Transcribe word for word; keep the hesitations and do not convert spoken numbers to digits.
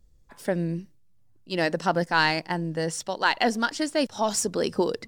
from, you know, the public eye and the spotlight as much as they possibly could.